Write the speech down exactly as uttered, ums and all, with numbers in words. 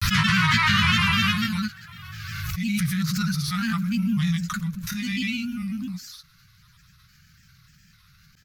Feels the sound with good things.